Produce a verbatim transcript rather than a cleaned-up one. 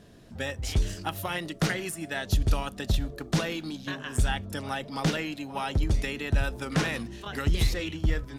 bitch. I find it crazy that you thought that you could play me. You was acting like my lady while you dated other men. Girl, you shadier than